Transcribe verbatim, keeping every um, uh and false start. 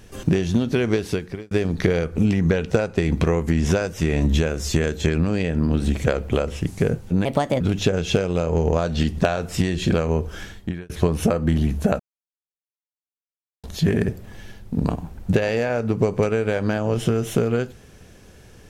Deci nu trebuie să credem că libertatea, improvizație în jazz, ceea ce nu e în muzica clasică, ne poate duce așa la o agitație și la o irresponsabilitate. Ce... No. De aia, după părerea mea, o să sărăci